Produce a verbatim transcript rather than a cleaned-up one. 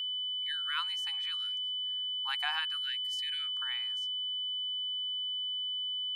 you're around these things you love. Like, I had to, like, pseudo-appraise